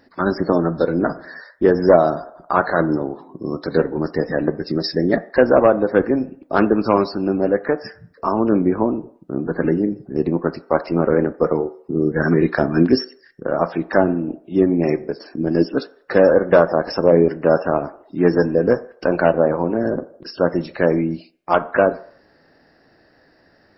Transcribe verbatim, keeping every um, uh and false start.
አንስተው ነበርና የዛ አካል ነው ተደርጎ መታየት ያለበት ይመስለኛል። ከዛ ባለፈ ግን አንድምታውን ስንመለከት አሁንም ቢሆን በተለይም የዲሞክራቲክ ፓርቲ መራው የነበረው የአሜሪካ መንግስት አፍሪካን የሚያይበት መነጽር ከእርዳታ ከሰብአዊ እርዳታ የዘለለ ጠንካራ የሆነ ስትራቴጂካዊ አጋር